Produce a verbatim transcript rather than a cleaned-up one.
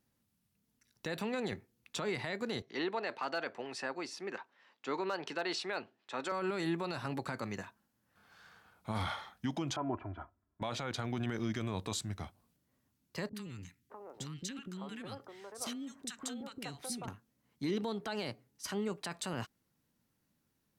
대통령님, 저희 해군이 일본의 바다를 봉쇄하고 있습니다. 조금만 기다리시면 저절로 일본은 항복할 겁니다. 아, 육군 참모총장 마샬 장군님의 의견은 어떻습니까? 대통령님, 전쟁을 끝내려면 상륙작전밖에 없습니다. 일본 땅에 상륙작전을